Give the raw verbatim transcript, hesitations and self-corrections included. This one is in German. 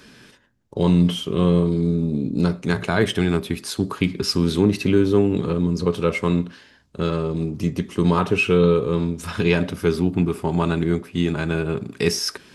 Und ähm, na, na klar, ich stimme dir natürlich zu, Krieg ist sowieso nicht die Lösung. Äh, man sollte da schon ähm, die diplomatische ähm, Variante versuchen, bevor man dann irgendwie in eine Eskalation